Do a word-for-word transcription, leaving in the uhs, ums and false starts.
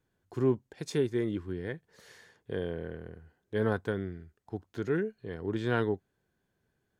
그룹 해체된 이후에 예, 내놓았던 곡들을 예, 오리지널 곡